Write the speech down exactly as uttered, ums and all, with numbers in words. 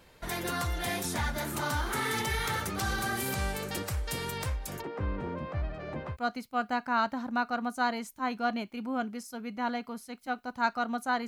प्रतिस्पर्धाका आधारमा कर्मचारी स्थायी गर्ने त्रिभुवन विश्वविद्यालयको शिक्षक तथा कर्मचारी